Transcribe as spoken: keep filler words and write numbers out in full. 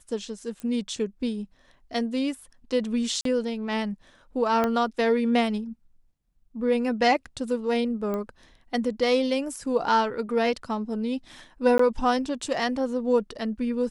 such as if need should be, and these did we shielding men, who are not very many, bring a back to the Wainburg, and the Daylings, who are a great company, were appointed to enter the wood and be with